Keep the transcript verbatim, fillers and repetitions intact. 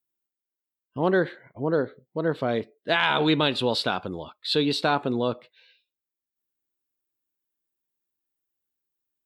I wonder, I wonder, wonder if I, ah, we might as well stop and look. So you stop and look.